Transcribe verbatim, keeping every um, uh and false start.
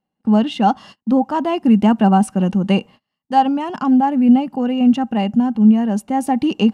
वर्ष धोकादायकरित्या प्रवास करत होते. दरम्यान आमदार विनय कोरे यांच्या प्रयत्नातून या रस्त्यासाठी एक